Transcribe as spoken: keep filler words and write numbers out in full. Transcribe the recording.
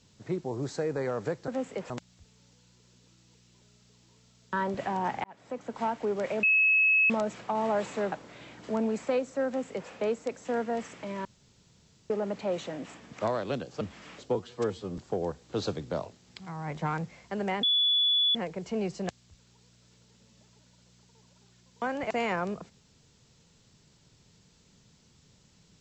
People who say they are victims. And uh, at six o'clock, we were able to almost all our service. When we say service, it's basic service and limitations. All right, Linda, spokesperson for Pacific Bell. All right, John. And the man continues to know. One Sam.